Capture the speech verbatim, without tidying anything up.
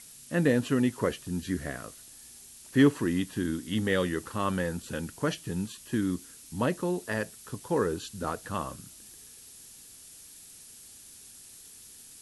and answer any questions you have. Feel free to email your comments and questions to michael at kokoris dot com.